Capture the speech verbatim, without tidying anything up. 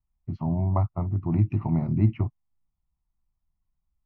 que son bastante turísticos, me han dicho.